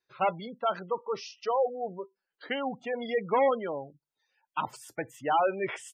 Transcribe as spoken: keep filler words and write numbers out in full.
habitach do kościołów chyłkiem je gonią, a w specjalnych